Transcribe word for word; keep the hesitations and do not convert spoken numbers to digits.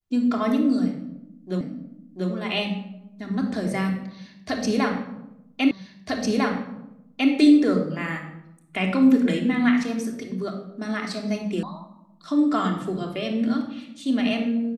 Nhưng có những người giống giống là em đang mất thời gian, thậm chí là em thậm chí là em tin tưởng là cái công việc đấy mang lại cho em sự thịnh vượng, mang lại cho em danh tiếng, không còn phù hợp với em nữa khi mà em